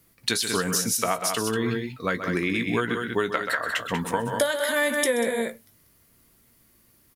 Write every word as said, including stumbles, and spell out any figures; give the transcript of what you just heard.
Just for instance, that story, like Lee, where did where did that character come from? That character